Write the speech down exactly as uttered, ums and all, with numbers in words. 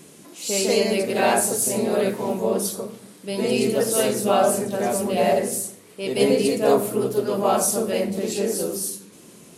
cheia de graça, o Senhor é convosco. Bendita sois vós entre as mulheres, e bendito é o fruto do vosso ventre, Jesus.